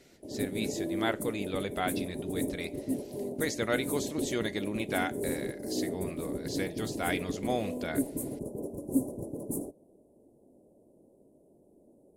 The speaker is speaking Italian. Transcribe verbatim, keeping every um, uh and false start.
servizio di Marco Lillo alle pagine due e tre. Questa è una ricostruzione che l'Unità, eh, secondo Sergio Staino, smonta.